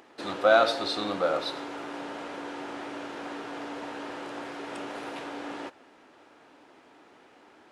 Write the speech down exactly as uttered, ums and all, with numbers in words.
The fastest and the best.